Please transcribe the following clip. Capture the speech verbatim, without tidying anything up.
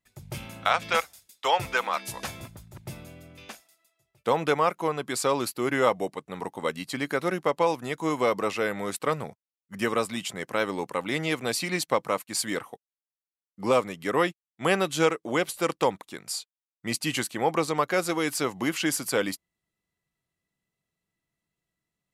Автор Том ДеМарко. Том ДеМарко написал историю об опытном руководителе, который попал в некую воображаемую страну, где в различные правила управления вносились поправки сверху. Главный герой — менеджер Уэбстер Томпкинс. Мистическим образом оказывается в бывшей социалистической